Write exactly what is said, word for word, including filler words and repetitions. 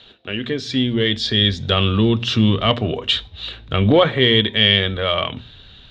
Now you can see where it says download to Apple Watch. Now go ahead and um,